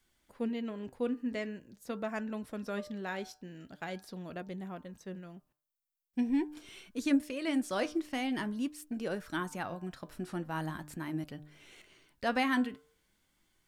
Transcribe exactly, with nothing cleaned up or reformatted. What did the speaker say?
Kundinnen und Kunden denn zur Behandlung von solchen leichten Reizungen oder Bindehautentzündungen? Mhm. Ich empfehle in solchen Fällen am liebsten die Euphrasia-Augentropfen von Wala Arzneimittel. Dabei handelt